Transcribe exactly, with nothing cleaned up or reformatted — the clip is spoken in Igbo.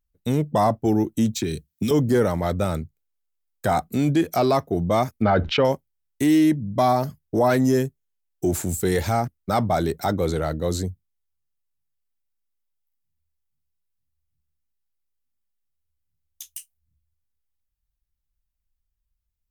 mkpa pụrụ iche n'oge Ramadan ka ndị Alakụba na-achọ ịbawanye ofufe ha n'abalị a gọziri agọzi.